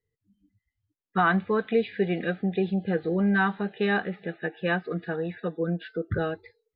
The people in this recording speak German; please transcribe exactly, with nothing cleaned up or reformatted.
Verantwortlich für den öffentlichen Personennahverkehr ist der Verkehrs- und Tarifverbund Stuttgart.